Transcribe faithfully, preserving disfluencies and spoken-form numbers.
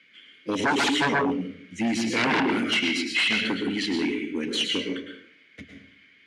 Although strong, these aerial batteries shattered easily when struck.